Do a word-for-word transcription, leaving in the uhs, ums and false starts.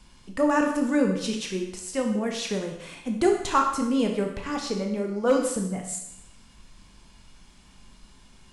Go out of the room, she shrieked, still more shrilly, and don't talk to me of your passion and your loathsomeness.